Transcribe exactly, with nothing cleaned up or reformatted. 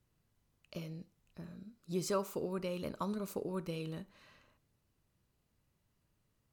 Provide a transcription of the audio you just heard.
en um, jezelf veroordelen en anderen veroordelen,